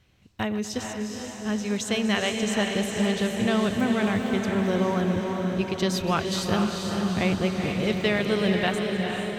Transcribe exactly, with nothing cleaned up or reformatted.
I was just, as you were saying that, I just had this image of, you know, remember when our kids were little and you could just watch them, right? Like if they're a little invested